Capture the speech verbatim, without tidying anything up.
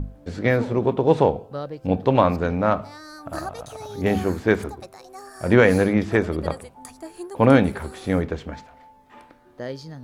実現することこそ最も安全な原子力政策、あるいはエネルギー政策だと、このように確信をいたしました。